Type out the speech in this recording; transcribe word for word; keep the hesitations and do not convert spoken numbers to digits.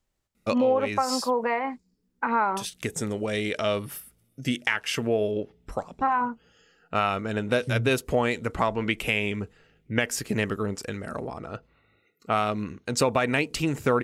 मोर पंख हो गए, हाँ, just gets in the way of the actual problem. हाँ. Um, and in that, at this point, the problem became Mexican immigrants and marijuana. Um, and so by nineteen thirty,